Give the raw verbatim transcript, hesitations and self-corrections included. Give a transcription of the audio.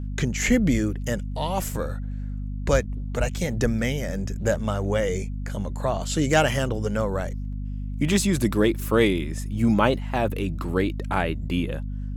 contribute and offer, but but I can't demand that my way come across. So you got to handle the no right. You just used a great phrase. You might have a great idea.